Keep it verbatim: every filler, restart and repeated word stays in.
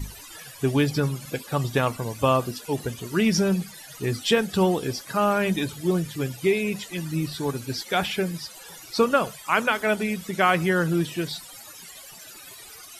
The wisdom that comes down from above is open to reason, is gentle, is kind, is willing to engage in these sort of discussions. So no, I'm not going to be the guy here who's just